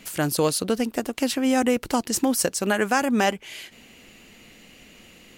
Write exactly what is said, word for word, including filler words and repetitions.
fransås. Och då tänkte jag att då kanske vi gör det i potatismoset. Så när du värmer